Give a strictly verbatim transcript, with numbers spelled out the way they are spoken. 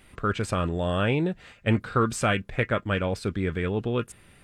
purchase online, and curbside pickup might also be available. It's